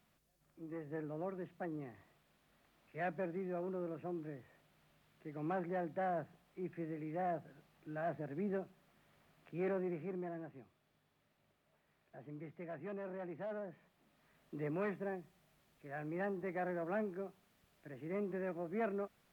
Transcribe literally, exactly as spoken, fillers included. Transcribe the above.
Desde el dolor de España, que ha perdido a uno de los hombres que con más lealtad y fidelidad la ha servido, quiero dirigirme a la nación. Las investigaciones realizadas demuestran que el almirante Carrero Blanco, presidente del gobierno,